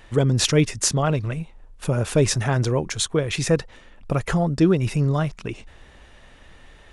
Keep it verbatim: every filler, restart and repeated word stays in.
remonstrated smilingly, for her face and hands are ultra square. She said, "But I can't do anything lightly."